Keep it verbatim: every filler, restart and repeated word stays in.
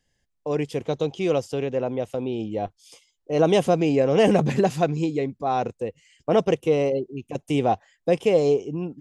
Ho ricercato anch'io la storia della mia famiglia. E la mia famiglia non è una bella famiglia in parte, ma non perché è cattiva, perché mh,